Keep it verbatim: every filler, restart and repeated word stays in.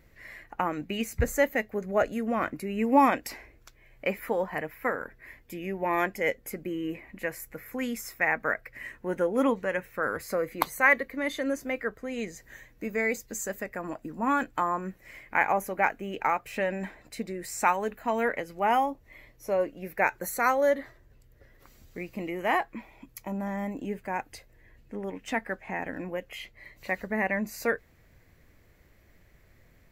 Um, be specific with what you want. Do you want a full head of fur? Do you want it to be just the fleece fabric with a little bit of fur? So if you decide to commission this maker, please be very specific on what you want. Um, I also got the option to do solid color as well. So you've got the solid where you can do that. And then you've got the little checker pattern, which checker patterns cert